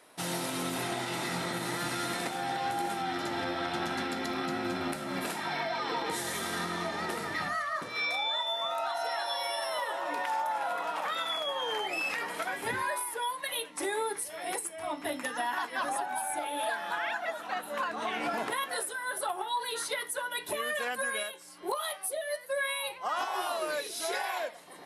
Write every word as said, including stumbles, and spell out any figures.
To that. It was insane. I was fist pumping. That deserves a holy shit, so the count of three. One, two, three. Holy shit!